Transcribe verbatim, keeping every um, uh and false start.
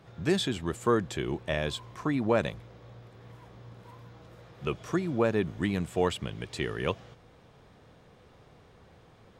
This is referred to as pre-wetting. The pre-wetted reinforcement material